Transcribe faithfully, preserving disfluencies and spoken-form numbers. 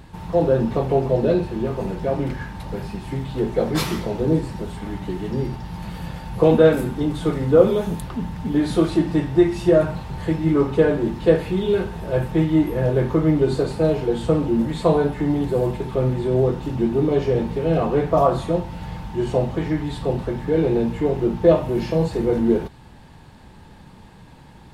Condamne. Quand on condamne, ça veut dire qu'on a perdu. Ben, c'est celui qui a perdu qui est condamné, c'est pas celui qui a gagné. Condamne in solidum, les sociétés Dexia, Crédit Local et Cafil a payé à la commune de Sassenage la somme de huit cent vingt-huit mille quatre-vingt-dix euros à titre de dommages et intérêts en réparation de son préjudice contractuel à nature de perte de chance évaluée.